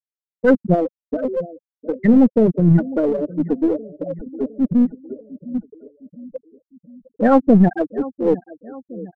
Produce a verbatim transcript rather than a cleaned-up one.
First of all, the animal cells don't have biological control. They also have